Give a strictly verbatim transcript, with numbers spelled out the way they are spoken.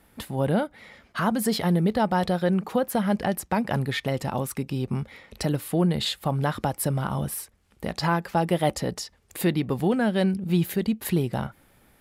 wurde, habe sich eine Mitarbeiterin kurzerhand als Bankangestellte ausgegeben, telefonisch vom Nachbarzimmer aus. Der Tag war gerettet, für die Bewohnerin wie für die Pfleger.